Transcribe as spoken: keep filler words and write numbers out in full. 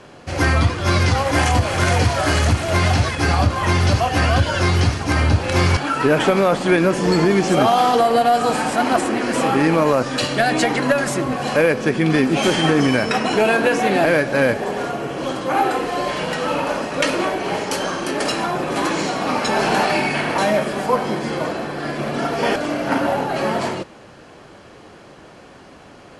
İyi akşamlar Aşçı Bey, nasılsınız, iyi misiniz? Sağ ol, Allah razı olsun. Sen nasılsın, iyi misin? İyiyim Allah aşkına. Yani çekimde misin? Evet, çekimdeyim. İş başındayım yine. Görevdesin yani. Evet, evet.